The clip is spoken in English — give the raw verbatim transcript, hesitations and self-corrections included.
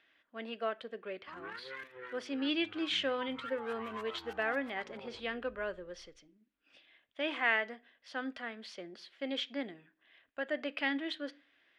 when he got to the great house, was immediately shown into the room in which the baronet and his younger brother were sitting. They had, some time since, finished dinner, but the decanters was